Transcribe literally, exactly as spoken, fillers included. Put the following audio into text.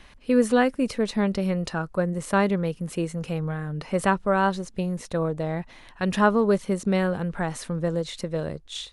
He was likely to return to Hintock when the cider-making season came round, his apparatus being stored there, and travel with his mill and press from village to village.